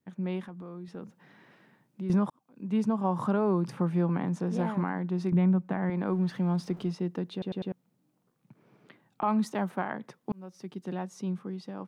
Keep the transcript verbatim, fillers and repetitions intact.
echt mega boos. Dat, die, is nog, die is nogal groot voor veel mensen, ja. zeg maar. Dus ik denk dat daarin ook misschien wel een stukje zit dat je, je angst ervaart om dat stukje te laten zien voor jezelf.